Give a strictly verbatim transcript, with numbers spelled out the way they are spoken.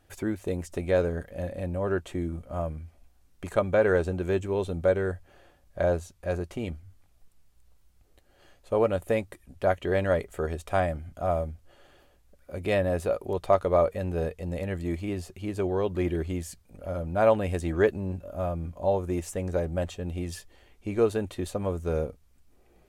through things together in, in order to um, become better as individuals and better as as a team. So I want to thank Doctor Enright for his time. Um, again, as uh, we'll talk about in the in the interview, he's he's a world leader. He's um, not only has he written um, all of these things I mentioned, he's he goes into some of the